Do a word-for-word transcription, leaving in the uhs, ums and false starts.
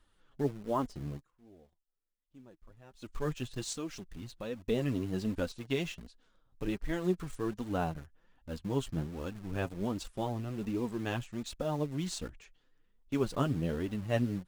were wantonly cruel. He might perhaps have purchased his social peace by abandoning his investigations, but he apparently preferred the latter, as most men would who have once fallen under the overmastering spell of research. He was unmarried and had